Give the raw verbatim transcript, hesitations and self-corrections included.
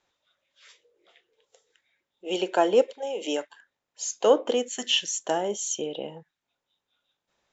великолепный век сто тридцать шестая серия